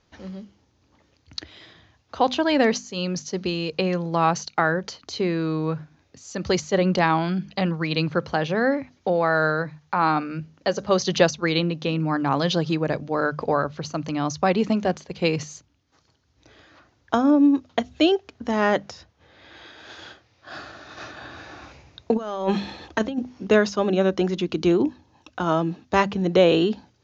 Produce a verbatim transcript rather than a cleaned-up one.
Hmm. Culturally, there seems to be a lost art to simply sitting down and reading for pleasure, or um, as opposed to just reading to gain more knowledge like you would at work or for something else. Why do you think that's the case? Um, I think that, well, I think there are so many other things that you could do. Um, back in the day,